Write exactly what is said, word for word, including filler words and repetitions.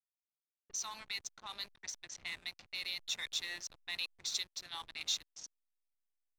The song remains a common Christmas hymn in Canadian churches of many Christian denominations.